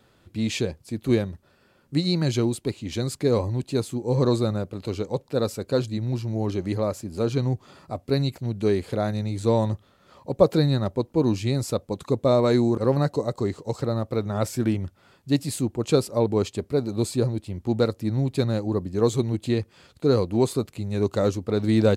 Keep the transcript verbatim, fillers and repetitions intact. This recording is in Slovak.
Píše, citujem, vidíme, že úspechy ženského hnutia sú ohrozené, pretože odteraz sa každý muž môže vyhlásiť za ženu a preniknúť do jej chránených zón. Opatrenia na podporu žien sa podkopávajú, rovnako ako ich ochrana pred násilím. Deti sú počas alebo ešte pred dosiahnutím puberty nútené urobiť rozhodnutie, ktorého dôsledky nedokážu predvídať.